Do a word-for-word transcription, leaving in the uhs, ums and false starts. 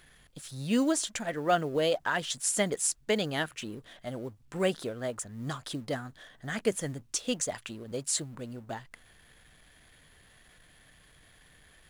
If you was to try to run away, I should send it spinning after you, and it would break your legs and knock you down, and I could send the Tigs after you, and they'd soon bring you back.